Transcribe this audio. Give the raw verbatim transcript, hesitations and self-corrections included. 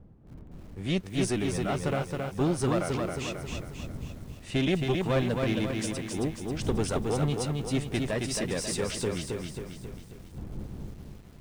Вид из иллюминатора был завораживающим. Филипп буквально прилип к стеклу, чтобы запомнить и впитать в себя все, что видел.